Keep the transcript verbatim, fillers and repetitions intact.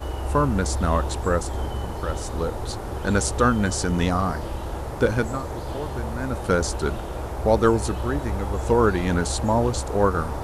Firmness now expressed in compressed lips, and a sternness in the eye that had not before been manifested, while there was a breathing of authority in his smallest order.